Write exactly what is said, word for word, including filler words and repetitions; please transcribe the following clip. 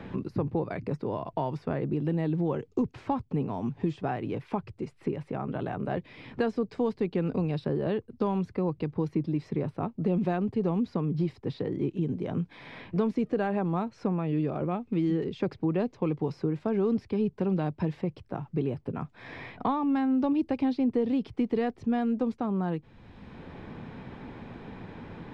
som påverkas då av Sverigebilden eller vår uppfattning om hur Sverige faktiskt ses i andra länder. Det är alltså två stycken unga tjejer. De ska åka på sitt livsresa. Det är en vän till dem som gifter sig i Indien. De sitter där hemma, som man ju gör va, vid köksbordet, håller på att surfa runt, ska hitta de där perfekta biljetterna. Ja, men de hittar kanske inte riktigt rätt, men de stannar.